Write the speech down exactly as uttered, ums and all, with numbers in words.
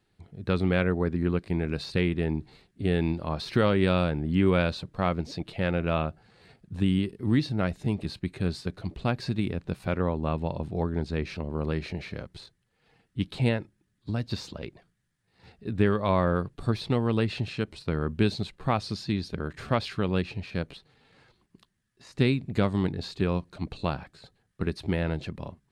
It doesn't matter whether you're looking at a state in, in Australia, in the U S, a province in Canada. The reason I think is because the complexity at the federal level of organizational relationships. You can't legislate. There are personal relationships, there are business processes, there are trust relationships. State government is still complex, but it's manageable.